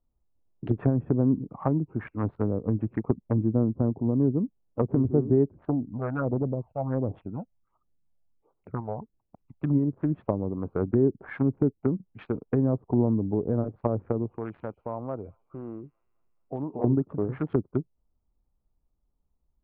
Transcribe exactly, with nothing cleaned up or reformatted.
Geçen işte ben hangi tuştu mesela? Önceki önceden sen kullanıyordun. Atıyorum Hı mesela hı. Z tuşum böyle arada basmamaya başladı. Tamam. Gittim yeni switch de almadım mesela. D tuşunu söktüm. İşte en az kullandım bu. En az sağ aşağıda soru işareti falan var ya. Hı. Onu, ondaki tuşu söktüm.